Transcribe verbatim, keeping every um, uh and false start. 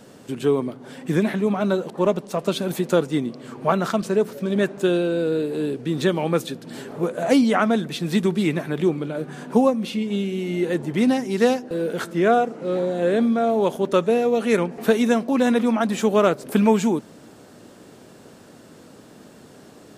الجوامع. إذا نحن اليوم عندنا قرابة تسعة عشر ألف إطار ديني وعندنا خمسة آلاف وثمانمائة بين جامع ومسجد. أي عمل باش نزيدوا به نحن اليوم هو مش يؤدي بنا إلى اختيار أئمة وخطباء وغيرهم. فإذا نقول أنا اليوم عندي شغرات في الموجود.